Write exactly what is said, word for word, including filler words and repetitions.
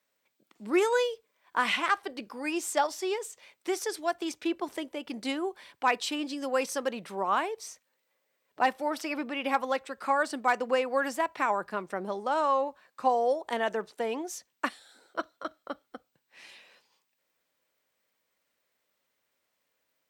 Really? A half a degree Celsius? This is what these people think they can do by changing the way somebody drives? By forcing everybody to have electric cars? And by the way, where does that power come from? Hello? Coal and other things?